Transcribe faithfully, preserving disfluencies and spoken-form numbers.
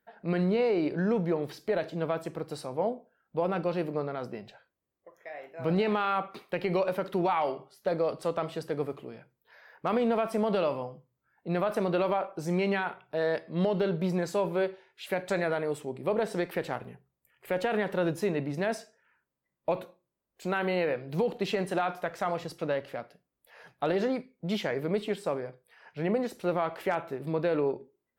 mniej lubią wspierać innowację procesową, bo ona gorzej wygląda na zdjęciach. Okay, bo nie ma takiego efektu wow z tego, co tam się z tego wykluje. Mamy innowację modelową. Innowacja modelowa zmienia e, model biznesowy świadczenia danej usługi. Wyobraź sobie kwiaciarnię. Kwiaciarnia, tradycyjny biznes, od przynajmniej, nie wiem, dwóch tysięcy lat tak samo się sprzedaje kwiaty. Ale jeżeli dzisiaj wymyślisz sobie, że nie będziesz sprzedawała kwiaty w modelu